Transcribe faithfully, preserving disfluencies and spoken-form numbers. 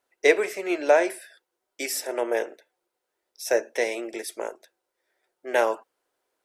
"Everything in life is an omen," said the Englishman. "Now